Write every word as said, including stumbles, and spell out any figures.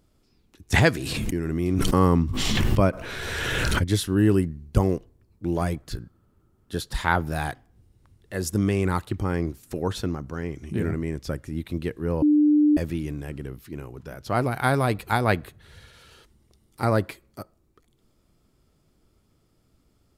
it's heavy, you know what I mean? Um, but I just really don't like to just have that as the main occupying force in my brain. You yeah. know what I mean? It's like you can get real heavy and negative, you know, with that. So I like, I like, I like, I like, uh,